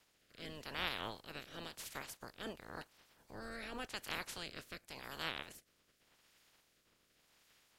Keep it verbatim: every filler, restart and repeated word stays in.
in denial about how much stress we're under, or how much it's actually affecting our lives.